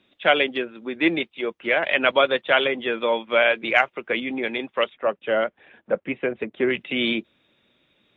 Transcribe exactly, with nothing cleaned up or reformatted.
challenges within Ethiopia and about the challenges of uh, the Africa Union infrastructure, the peace and security